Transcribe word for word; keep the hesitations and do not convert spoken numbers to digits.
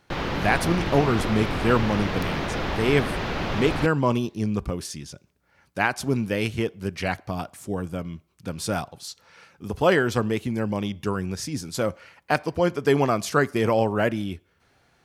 That's when the owners make their money bonanza. They have, make their money in the postseason. That's when they hit the jackpot for them themselves. The players are making their money during the season. So at the point that they went on strike, they had already